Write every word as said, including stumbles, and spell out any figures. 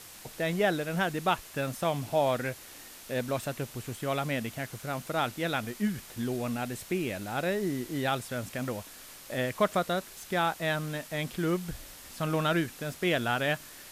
Och den gäller den här debatten som har eh, blossat upp på sociala medier, kanske framförallt gällande utlånade spelare i, i Allsvenskan då. Eh, kortfattat, ska en, en klubb som lånar ut en spelare